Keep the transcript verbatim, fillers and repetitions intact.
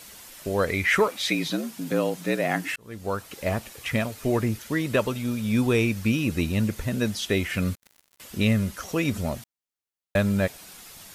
For a short season, Bill did actually work at Channel forty-three W U A B, the independent station in Cleveland. And uh,